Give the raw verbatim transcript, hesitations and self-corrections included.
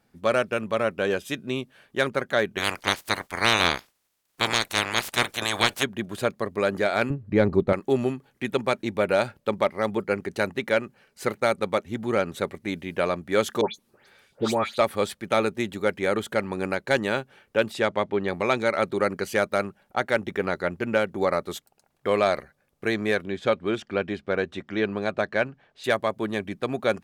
barat dan barat daya Sydney yang terkait dengan kluster Berala. Pemakaian masker kini wajib di pusat perbelanjaan, di angkutan umum, di tempat ibadah, tempat rambut dan kecantikan, serta tempat hiburan seperti di dalam bioskop. Semua staf hospitality juga diharuskan mengenakannya dan siapapun yang melanggar aturan kesehatan akan dikenakan denda dua ratus dolar. Premier New South Wales Gladys Berejiklian mengatakan siapapun yang ditemukan